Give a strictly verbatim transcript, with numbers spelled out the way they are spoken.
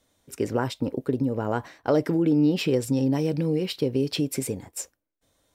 Vždycky zvláštně uklidňovala, ale kvůli níž je z něj najednou ještě větší cizinec.